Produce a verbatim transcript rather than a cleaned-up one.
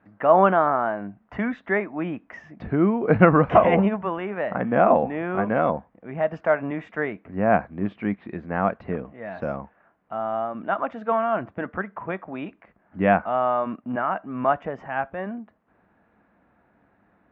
going on two straight weeks. Two in a row. Can you believe it? I know. New, I know. We had to start a new streak. Yeah, new streak is now at two. Yeah. So. Um, not much is going on. It's been a pretty quick week. Yeah. Um, not much has happened.